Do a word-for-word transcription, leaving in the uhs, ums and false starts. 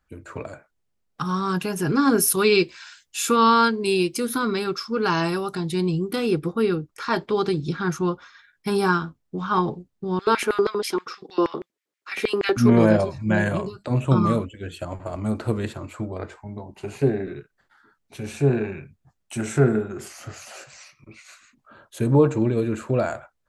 有出来。啊，这样子，那所以说你就算没有出来，我感觉你应该也不会有太多的遗憾，说，哎呀，我好，我那时候那么想出国，还是应该出国的。其没有实你应该，没有，当初没啊，有这个想法，没有特别想出国的冲动，只是只是只是随随波逐流就出来了。